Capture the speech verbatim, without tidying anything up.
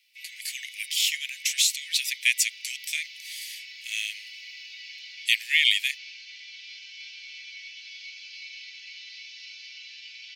we call it like human interest stories. I think that's a good thing. Um, and really, they